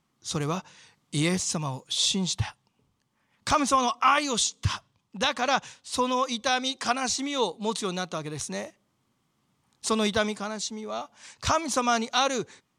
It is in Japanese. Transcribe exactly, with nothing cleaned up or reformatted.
それはイエス様を信じた、神様の愛を知った。だからその痛み悲しみを持つようになったわけですね。その痛み悲しみは神様にある